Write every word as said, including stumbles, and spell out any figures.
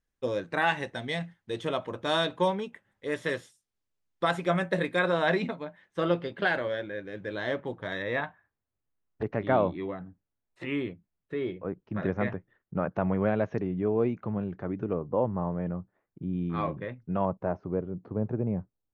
todo el traje también. De hecho, la portada del cómic ese es básicamente Ricardo Darío, pues, solo que claro, el, el- el de la época de allá. Y, y Descalcado. bueno, sí, sí, Oye, qué ¿para qué? interesante. No, está muy buena la serie. Yo voy como en el capítulo dos más o menos. Ah, Y ok. no, está súper súper entretenida.